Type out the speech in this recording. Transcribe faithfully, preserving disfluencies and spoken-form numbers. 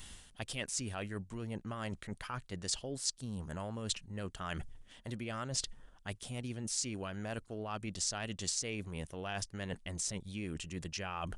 I can't see how your brilliant mind concocted this whole scheme in almost no time. And to be honest, I can't even see why Medical Lobby decided to save me at the last minute and sent you to do the job.